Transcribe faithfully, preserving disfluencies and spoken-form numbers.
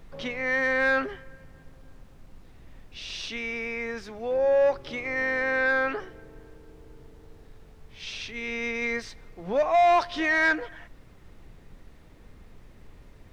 Walking, she's walking, she's walking.